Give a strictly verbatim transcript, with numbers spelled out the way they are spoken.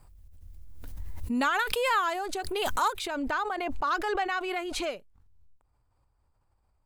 નાણાકીય આયોજકની અક્ષમતા મને પાગલ બનાવી રહી છે.